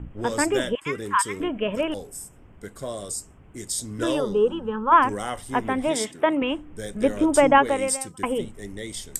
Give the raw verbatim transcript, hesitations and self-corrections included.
was that put into oath, because it's known throughout human history that there are two ways to defeat a nation.